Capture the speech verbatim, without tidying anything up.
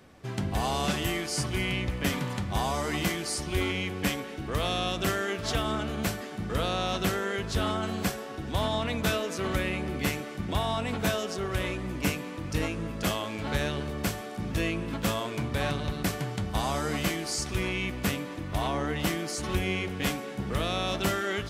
Are you sleeping? Are you sleeping? Brother John, Brother John. Morning bells are ringing, morning bells are ringing. Ding dong bell, ding dong bell. Are you sleeping? Are you sleeping? Brother